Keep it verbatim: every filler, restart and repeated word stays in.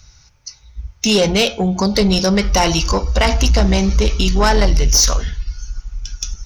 Tiene un contenido metálico prácticamente igual al del Sol.